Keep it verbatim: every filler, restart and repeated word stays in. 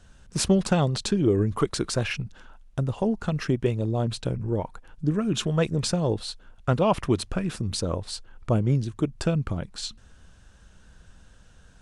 The small towns too are in quick succession, and the whole country being a limestone rock, the roads will make themselves, and afterwards pay for themselves, by means of good turnpikes.